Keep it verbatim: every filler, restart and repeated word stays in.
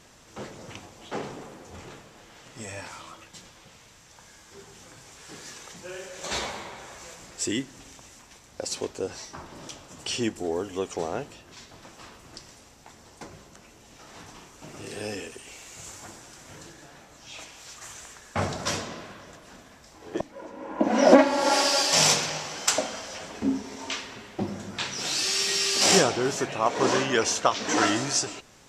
Yeah. See? That's what the keyboard looked like. Yay. Yeah, there's the top of the uh, stock trees.